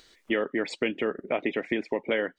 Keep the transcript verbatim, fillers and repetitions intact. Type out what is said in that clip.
your your sprinter athlete or field sport player